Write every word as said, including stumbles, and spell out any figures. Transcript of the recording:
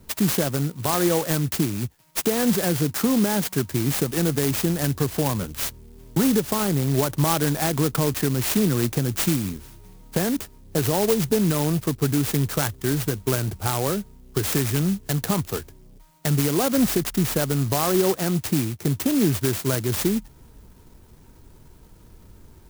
seven Vario M T stands as a true masterpiece of innovation and performance, redefining what modern agriculture machinery can achieve. Fendt has always been known for producing tractors that blend power, precision, and comfort, and the eleven sixty-seven Vario M T continues this legacy